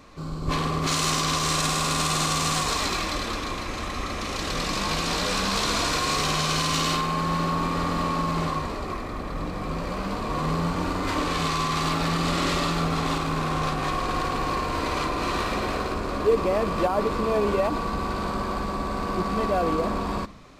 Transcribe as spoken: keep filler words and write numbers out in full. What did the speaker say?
ये गैस जा किसमें रही है, किसमें जा रही है?